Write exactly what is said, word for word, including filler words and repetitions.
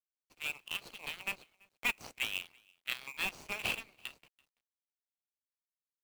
and also known as Bitstamp, and this session is